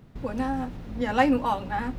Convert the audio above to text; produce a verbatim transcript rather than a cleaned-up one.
หัวหน้าอย่าไล่หนูออกนะ